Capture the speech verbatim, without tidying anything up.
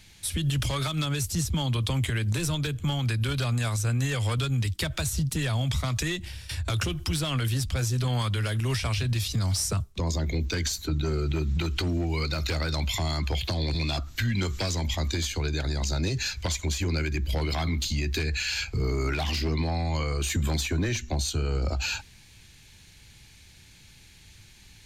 Suite du programme d'investissement, d'autant que le désendettement des deux dernières années redonne des capacités à emprunter. Claude Pouzin, le vice-président de l'Agglo chargé des finances. Dans un contexte de, de, de taux d'intérêt d'emprunt important, on a pu ne pas emprunter sur les dernières années parce qu'aussi on avait des programmes qui étaient euh, largement euh, subventionnés. Je pense euh,